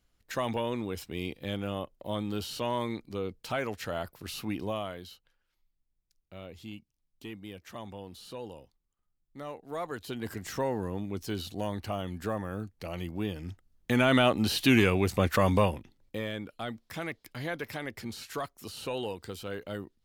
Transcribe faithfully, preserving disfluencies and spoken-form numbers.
trombone with me, and uh, on this song, the title track for Sweet Lies, uh, he gave me a trombone solo. Now, Robert's in the control room with his longtime drummer, Donnie Wynn, and I'm out in the studio with my trombone. And I'm kind of, I had to kind of construct the solo because I, I